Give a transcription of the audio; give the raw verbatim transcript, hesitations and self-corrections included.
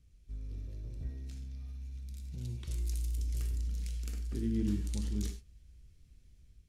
Перевірю їх можливість.